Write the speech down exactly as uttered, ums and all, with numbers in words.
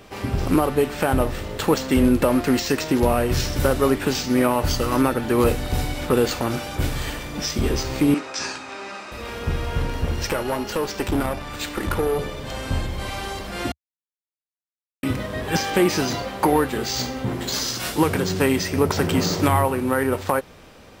I'm not a big fan of twisting dumb three sixty Ys. That really pisses me off, so I'm not going to do it for this one. Let's see his feet. He's got one toe sticking up, which is pretty cool. His face is gorgeous. Just look at his face. He looks like he's snarling, ready to fight.